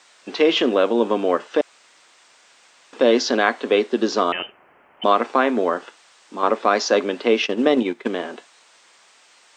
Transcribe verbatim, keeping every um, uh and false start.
presentation level of a morph face and activate the design. Modify morph, modify segmentation menu command.